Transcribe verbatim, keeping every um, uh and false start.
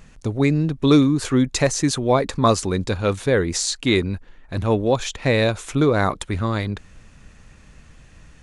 The wind blew through Tess's white muslin to her very skin, and her washed hair flew out behind.